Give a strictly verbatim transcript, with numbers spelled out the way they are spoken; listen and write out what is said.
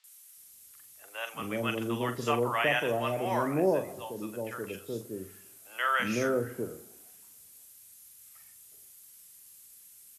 And then when and we then went when to the Lord's to Supper, the Lord's I added Supper, one I added more. One more. I said he's also, the, also church's the church's nourisher. nourisher.